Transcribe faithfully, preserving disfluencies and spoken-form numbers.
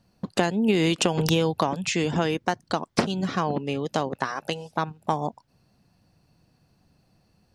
緊語仲要趕住去北角天后廟道打乒乓波